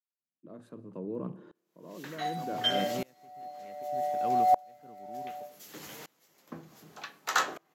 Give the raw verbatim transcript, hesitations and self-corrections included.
الأكثر تطورا. خلاص بقى يبدأ. هي فكرة هي فكرة في الأول وفي الآخر غرور.